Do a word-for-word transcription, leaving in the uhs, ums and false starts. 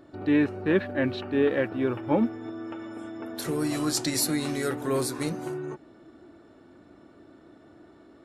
Stay safe and stay at your home. Throw used tissue in your clothes bin.